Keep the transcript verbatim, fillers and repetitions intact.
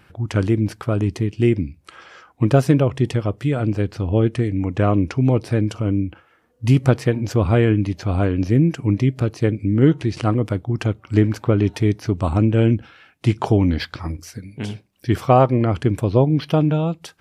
guter Lebensqualität leben. Und das sind auch die Therapieansätze heute in modernen Tumorzentren, die Patienten zu heilen, die zu heilen sind, und die Patienten möglichst lange bei guter Lebensqualität zu behandeln, die chronisch krank sind. Mhm. Sie fragen nach dem Versorgungsstandard.